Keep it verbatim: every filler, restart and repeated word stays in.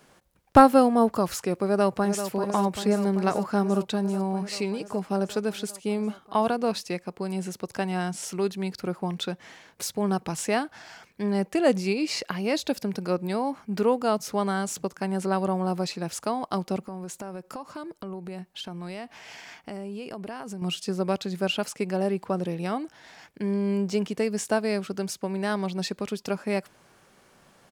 Paweł Małkowski opowiadał Państwu o przyjemnym dla ucha mruczeniu silników, ale przede wszystkim o radości, jaka płynie ze spotkania z ludźmi, których łączy wspólna pasja. Tyle dziś, a jeszcze w tym tygodniu druga odsłona spotkania z Laurą La-Wasilewską, autorką wystawy Kocham, lubię, szanuję. Jej obrazy możecie zobaczyć w warszawskiej Galerii Quadrillion. Dzięki tej wystawie, już o tym wspominałam, można się poczuć trochę jak